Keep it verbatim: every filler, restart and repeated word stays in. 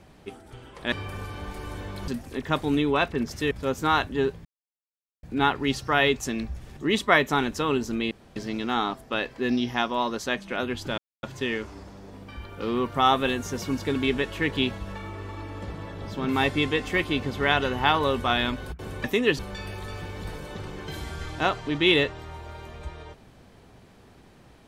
And a, a couple new weapons too. So it's not just not resprites, and resprites on its own is amazing enough, but then you have all this extra other stuff too. Oh, Providence, this one's gonna be a bit tricky. This one might be a bit tricky because we're out of the hallowed biome. I think there's... Oh, we beat it.